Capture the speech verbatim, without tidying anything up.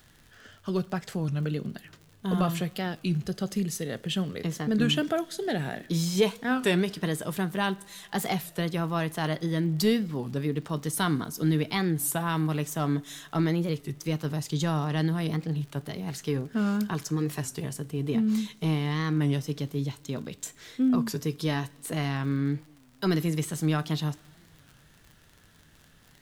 har gått back tvåhundra miljoner. Och bara försöka inte ta till sig det personligt. Exakt. Men du kämpar också med det här. Jättemycket ja. Paris. Och framförallt alltså efter att jag har varit så här, i en duo där vi gjorde podd tillsammans. Och nu är ensam och liksom, ja, men inte riktigt vet vad jag ska göra. Nu har jag äntligen hittat det. Jag älskar ju ja. allt som manifest att göra, så att det är det. Mm. Eh, men jag tycker att det är jättejobbigt. Mm. Och så tycker jag att eh, ja, men det finns vissa som jag kanske har